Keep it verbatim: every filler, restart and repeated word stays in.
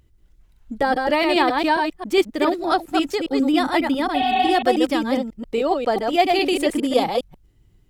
डाक्टरै ने आखेआ जे त्र'ऊं हफ्तें च उं'दियां हड्डियां परतियै बधी जाङन ते ओह् परतियै खेढी सकदी ऐ।